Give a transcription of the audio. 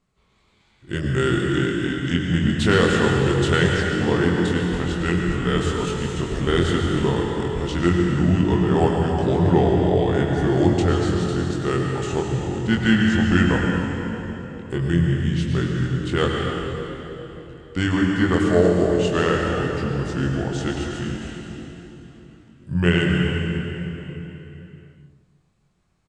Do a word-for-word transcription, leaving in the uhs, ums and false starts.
En, øh, et militær, som med tanks går ind til et præsidentplads og skifter pladset, eller præsidenten ud og laver en ny grundlov og indfører undtagelsestilstand og sådan. Det er det, vi forbinder almindeligvis med et militær. Det er jo ikke det, der foregår i Sverige den tyvende februar seksogfirs. Men